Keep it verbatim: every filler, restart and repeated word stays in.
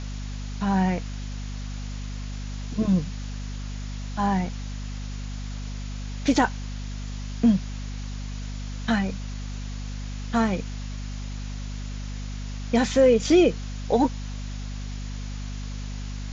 はい。うん。はい。ピザ。うん。はい。はい。安いし、お